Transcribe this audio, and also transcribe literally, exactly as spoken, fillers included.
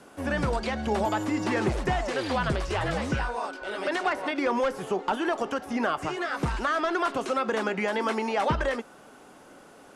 Three will get to Hobart T G M. Stage in the one of the When I was Nadia Mosi, so Azule Kototina. Now, Manuma Tosona Bremediana Minia, what